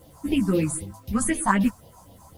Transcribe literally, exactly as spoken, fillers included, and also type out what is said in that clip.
E dois. Você sabe